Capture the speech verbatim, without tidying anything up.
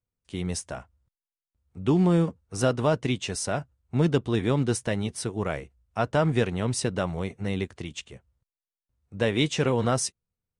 какие места. Думаю, за два-три часа мы доплывем до станицы Урай, а там вернемся домой на электричке. До вечера у нас